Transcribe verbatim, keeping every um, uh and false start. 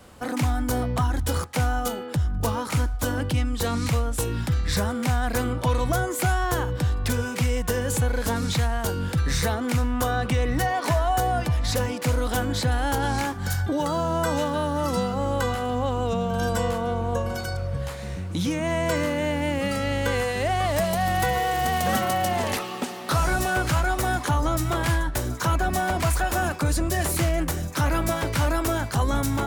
Арманы артықтау, бақытты кем жанбыз. Жанарың ұрланса, төгеді сырғанша. Жаныма келе ғой, жай тұрғанша. Қарама, қарама, қалама, қадама басқаға көзіңді сен. Қарама, қарама, қалама.